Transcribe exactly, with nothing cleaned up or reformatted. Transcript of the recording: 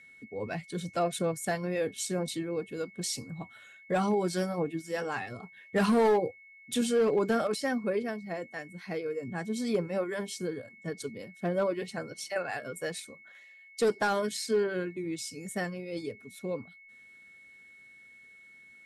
国呗，就是到时候三个月试用期如果觉得不行的话，然后我真的我就直接来了。然后就是我当我现在回想起来胆子还有点大，就是也没有认识的人在这边，反正我就想着先来了再说，就当是旅行三个月也不错嘛。